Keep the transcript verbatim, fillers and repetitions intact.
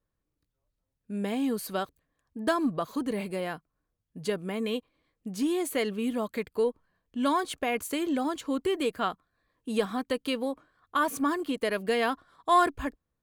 میں اس وقت دم بخود رہ گیا جب میں نے جی ایس ایل وی راکٹ کو لانچ پیڈ سے لانچ ہوتے دیکھا، یہاں تک کہ وہ آسمان کی طرف گیا اور پھٹ